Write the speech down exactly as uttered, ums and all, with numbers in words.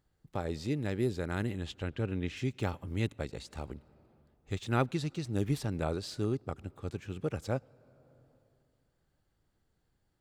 پَزِ نَوِ زنانہٕ انسٹرکٹر نِش کیٛاہ وۄمید پَزِ اسہِ تھاوٕنۍ؟ ہیٚچھناو کس أکس نٔوس اندازس سۭتۍ پکنہٕ خٲطرٕ چھس بہٕ رژھاہ ۔